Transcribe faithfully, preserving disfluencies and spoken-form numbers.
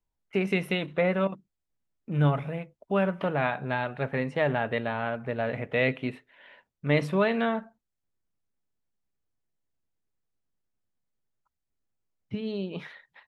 Sí, sí, sí, pero no recuerdo la, la referencia de la, de la, de la G T X. Me suena, sí,